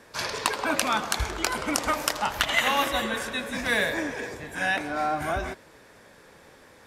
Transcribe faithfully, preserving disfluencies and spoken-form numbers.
どうしたんだ、しげつく。